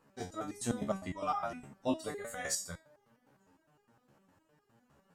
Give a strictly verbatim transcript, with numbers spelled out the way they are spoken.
e tradizioni particolari, oltre che feste.